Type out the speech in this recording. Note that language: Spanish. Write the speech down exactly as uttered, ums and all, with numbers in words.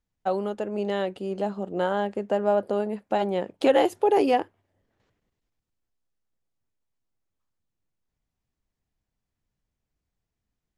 Aún no termina aquí la jornada. ¿Qué tal va todo en España? ¿Qué hora es por allá?